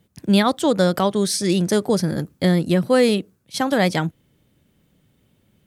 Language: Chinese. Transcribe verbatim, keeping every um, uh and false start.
你要做的高度适应这个过程，嗯、呃，也会相对来讲